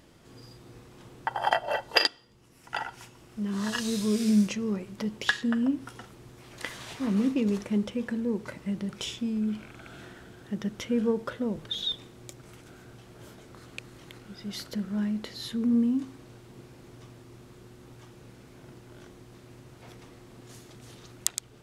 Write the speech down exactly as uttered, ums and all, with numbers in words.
Now we will enjoy the tea. Or maybe we can take a look at the tea, at the tablecloth. Is this the right zooming?